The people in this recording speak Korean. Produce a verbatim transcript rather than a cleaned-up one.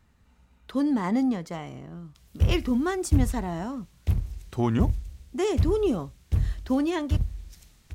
돈 많은 여자예요. 매일 돈 만지며 살아요. 돈이요? 네, 돈이요. 돈이 한 개